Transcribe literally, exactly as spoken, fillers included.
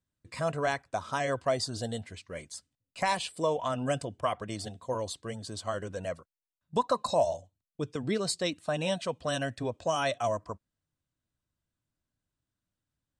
to counteract the higher prices and interest rates. Cash flow on rental properties in Coral Springs is harder than ever. Book a call with the Real Estate Financial Planner to apply our proposal.